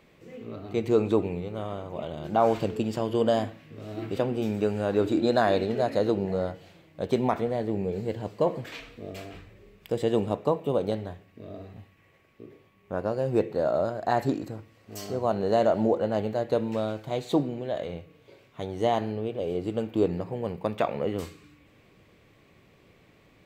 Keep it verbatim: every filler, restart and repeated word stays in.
Vâng. Thì thường dùng như là gọi là đau thần kinh sau zona. Vâng. Thì trong trình đường điều trị như này thì chúng ta sẽ dùng ở trên mặt, chúng ta dùng những huyệt hợp cốc. Vâng. Tôi sẽ dùng hợp cốc cho bệnh nhân này. Vâng. Và các cái huyệt ở A thị thôi. Vâng. Chứ còn giai đoạn muộn này chúng ta châm thái sung với lại hành gian với lại dương đăng tuyền nó không còn quan trọng nữa rồi.